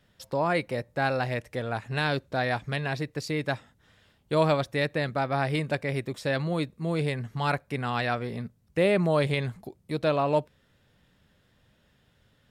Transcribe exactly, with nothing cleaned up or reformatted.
Aikeet tällä hetkellä näyttää ja mennään sitten siitä jouhevasti eteenpäin vähän hintakehitykseen ja muihin markkina-ajaviin teemoihin. Jutellaan loppuun.